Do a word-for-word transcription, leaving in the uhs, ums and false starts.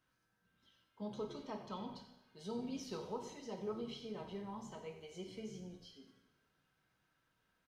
Contre toute attente, Zombie se refuse à glorifier la violence avec des effets inutiles.